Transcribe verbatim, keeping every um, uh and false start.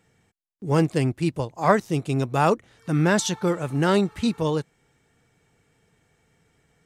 One thing people are thinking about, the massacre of nine people